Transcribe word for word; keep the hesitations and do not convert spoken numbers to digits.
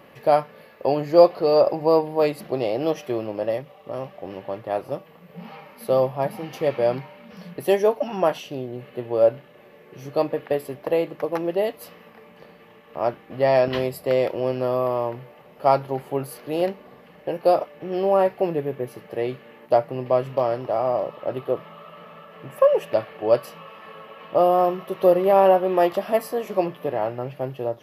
ca un joc, vă voi spune, nu știu numele, da? Cum nu contează. So, hai să începem. Este un joc cu mașini, te văd. Jucăm pe P S trei, după cum vedeți. De-aia nu este un uh, cadru full screen, pentru că nu ai cum de pe P S trei, dacă nu bagi bani, da? Adică, nu știu dacă poți. Uh, tutorial avem aici, hai să jucăm un tutorial, n-am jucat niciodată